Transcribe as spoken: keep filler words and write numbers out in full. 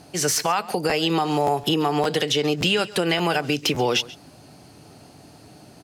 Za svakoga imamo, imamo određeni dio, to ne mora biti vožnja.